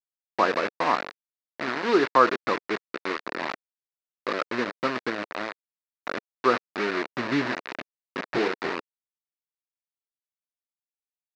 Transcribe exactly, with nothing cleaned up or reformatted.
five by five. And it's really hard to tell which is a line. But again, something I, I expressed the convenience before.